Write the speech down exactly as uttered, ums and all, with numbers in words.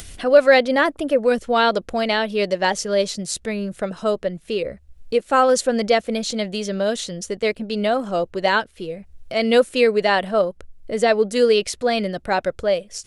However, I do not think it worthwhile to point out here the vacillations springing from hope and fear. It follows from the definition of these emotions that there can be no hope without fear, and no fear without hope, as I will duly explain in the proper place.